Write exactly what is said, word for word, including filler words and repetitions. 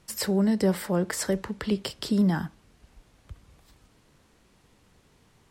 Zone der Volksrepublik China.